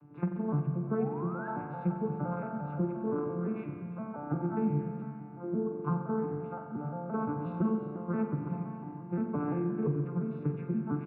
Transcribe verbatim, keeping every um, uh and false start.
Operators, operators,